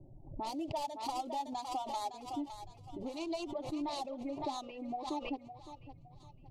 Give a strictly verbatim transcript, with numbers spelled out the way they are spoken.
हानिकारक पाउडर नाखवा मारे છે, જેને લઈ પશુના આરોગ્ય સામે મોટો